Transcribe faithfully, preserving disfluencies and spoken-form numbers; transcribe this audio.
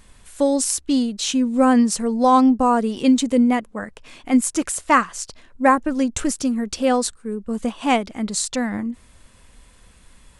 Full speed, she runs her long body into the network and sticks fast, rapidly twisting her tail screw both ahead and astern.